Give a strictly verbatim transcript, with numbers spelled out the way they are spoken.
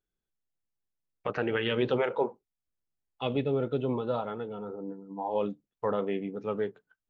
पता नहीं भाई, अभी तो मेरे को अभी तो मेरे को जो मजा आ रहा है ना गाना सुनने में, माहौल थोड़ा वेवी मतलब एक